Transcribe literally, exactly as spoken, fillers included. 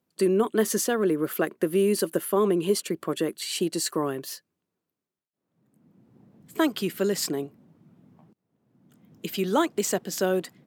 do not necessarily reflect the views of the Farming History Project she describes. Thank you for listening. If you like this episode,